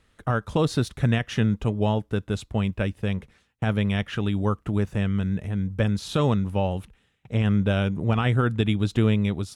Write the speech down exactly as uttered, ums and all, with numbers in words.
our closest connection to Walt at this point, I think, having actually worked with him and, and been so involved. And uh, when I heard that he was doing, it was